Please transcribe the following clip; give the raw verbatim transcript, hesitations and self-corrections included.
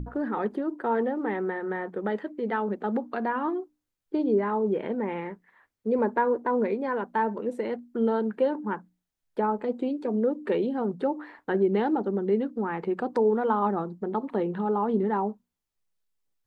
Cứ hỏi trước coi nếu mà mà mà tụi bay thích đi đâu thì tao book ở đó, chứ gì đâu, dễ mà. Nhưng mà tao tao nghĩ nha là tao vẫn sẽ lên kế hoạch cho cái chuyến trong nước kỹ hơn chút, tại vì nếu mà tụi mình đi nước ngoài thì có tour nó lo rồi, mình đóng tiền thôi, lo gì nữa đâu.